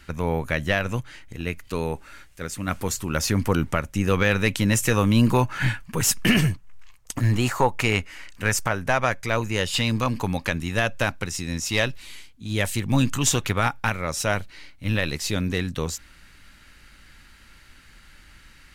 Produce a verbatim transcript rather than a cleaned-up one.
Gallardo, electo tras una postulación por el Partido Verde, quien este domingo pues dijo que respaldaba a Claudia Sheinbaum como candidata presidencial y afirmó incluso que va a arrasar en la elección del dos.